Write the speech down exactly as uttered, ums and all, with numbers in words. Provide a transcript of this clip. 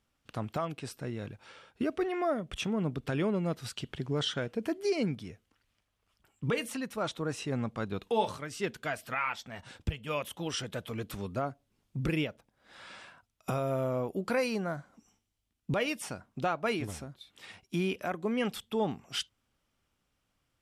там танки стояли. Я понимаю, почему на батальоны натовские приглашает. Это деньги. Боится Литва, что Россия нападет? Ох, Россия такая страшная, придет, скушает эту Литву, да? Бред. Э-э- Украина боится? Да, боится. боится. И аргумент в том, что